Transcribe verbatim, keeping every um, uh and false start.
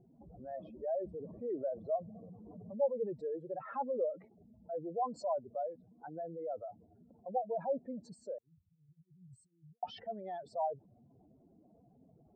And there she goes with a few revs on. And what we're going to do is we're going to have a look over one side of the boat and then the other. And what we're hoping to see is wash coming outside